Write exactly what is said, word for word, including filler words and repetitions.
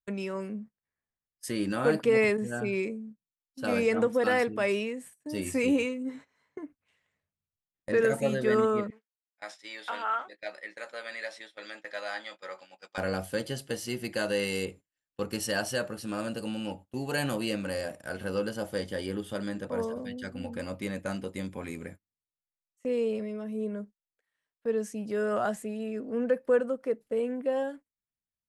unión, Sí, no, es como que porque era, sí, ¿sabes? Era viviendo más fuera del fácil. país, Sí, sí. sí, Él pero trata sí, de yo venir así ajá, usualmente cada él trata de venir así usualmente cada año, pero como que para la fecha específica de porque se hace aproximadamente como en octubre, noviembre, alrededor de esa fecha, y él usualmente para esa fecha como que oh, no tiene tanto tiempo libre. sí, me imagino. Pero si yo así, un recuerdo que tenga,